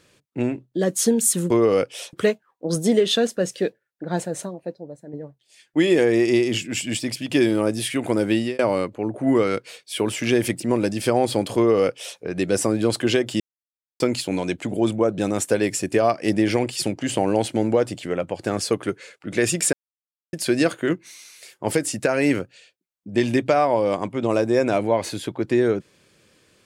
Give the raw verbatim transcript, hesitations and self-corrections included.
Mmh. La team, s'il vous ouais, ouais. plaît, on se dit les choses parce que grâce à ça, en fait, on va s'améliorer. Oui, et, et je, je t'expliquais dans la discussion qu'on avait hier, pour le coup, euh, sur le sujet, effectivement, de la différence entre euh, des bassins d'audience que j'ai, qui qui sont dans des plus grosses boîtes bien installées, et cetera, et des gens qui sont plus en lancement de boîte et qui veulent apporter un socle plus classique, c'est de se dire que, en fait, si tu arrives dès le départ, euh, un peu dans l'A D N, à avoir ce, ce côté... Euh,